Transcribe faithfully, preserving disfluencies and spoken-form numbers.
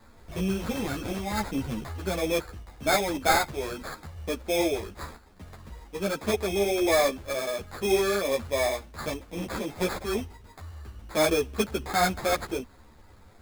Museum in Washington. We're going to look not only backwards, but forwards. We're going to take a little uh, uh, tour of uh, some ancient history, try to put the context of